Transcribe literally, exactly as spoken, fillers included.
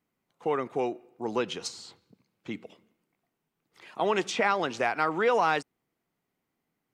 quote-unquote religious people. I want to challenge that, and I realize